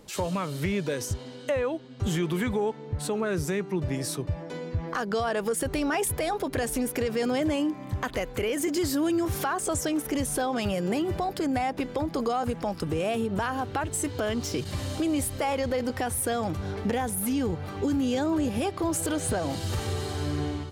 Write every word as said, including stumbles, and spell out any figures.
transforma vidas. Eu, Gil do Vigor, sou um exemplo disso. Agora você tem mais tempo para se inscrever no Enem. Até treze de junho, faça a sua inscrição em enem ponto inep ponto gov ponto br barra participante. Ministério da Educação, Brasil, União e Reconstrução.